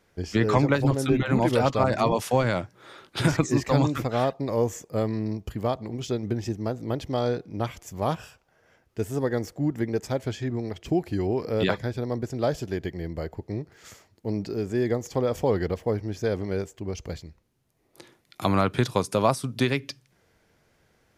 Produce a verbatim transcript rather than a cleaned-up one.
Ich, Wir kommen gleich noch zur Meldung auf der A drei, aber vorher. Ich, ich kann verraten, aus ähm, privaten Umständen bin ich jetzt manchmal nachts wach. Das ist aber ganz gut wegen der Zeitverschiebung nach Tokio. Äh, ja. Da kann ich dann immer ein bisschen Leichtathletik nebenbei gucken und äh, sehe ganz tolle Erfolge. Da freue ich mich sehr, wenn wir jetzt drüber sprechen. Amanal Petros, da warst du direkt